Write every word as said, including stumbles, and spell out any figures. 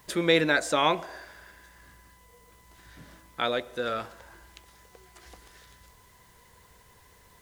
So we made in that song. I like the